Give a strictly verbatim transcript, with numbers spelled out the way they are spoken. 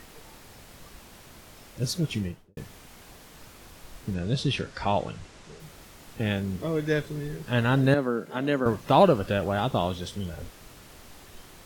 This is what you need to do. You know, this is your calling. And oh, it definitely is. And I never, I never thought of it that way. I thought it was just, you know,